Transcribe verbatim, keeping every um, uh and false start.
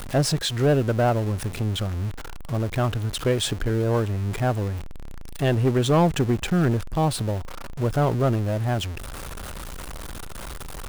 Essex dreaded a battle with the king's army on account of its great superiority in cavalry, and he resolved to return if possible without running that hazard.